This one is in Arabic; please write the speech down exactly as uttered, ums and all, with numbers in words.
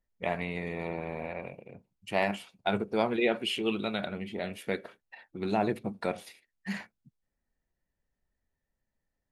يعني آه، مش عارف انا كنت بعمل ايه قبل الشغل اللي انا انا مش انا مش فاكر. بالله عليك فكرني.